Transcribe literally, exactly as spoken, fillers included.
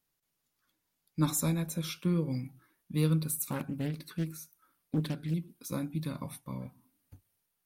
Nach seiner Zerstörung während des Zweiten Weltkriegs unterblieb sein Wiederaufbau.